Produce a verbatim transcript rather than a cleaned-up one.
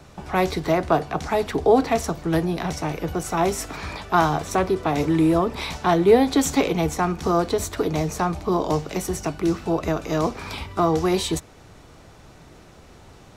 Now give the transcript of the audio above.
apply to that, but apply to all types of learning, as I emphasized, uh, studied by Leon. Uh, Leon just take an example, just took an example of S S W four L L, uh, where she